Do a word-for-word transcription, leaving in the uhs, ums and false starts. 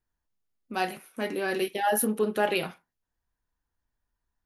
Vale, vale, vale, ya es un punto arriba.